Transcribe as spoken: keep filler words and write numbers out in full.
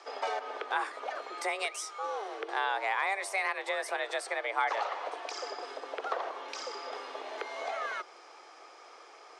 Ah, dang it. Uh, okay, I understand how to do this one. It's just gonna be hard to...